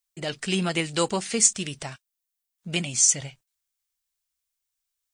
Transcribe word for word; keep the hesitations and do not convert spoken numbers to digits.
dal clima del dopo festività. Benessere.